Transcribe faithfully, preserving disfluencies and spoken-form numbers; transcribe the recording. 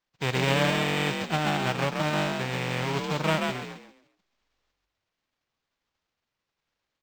¿Querías ah, la ropa de uso rápido?